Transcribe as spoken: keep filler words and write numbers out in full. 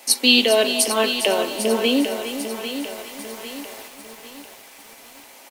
speed or it's not uh, moving.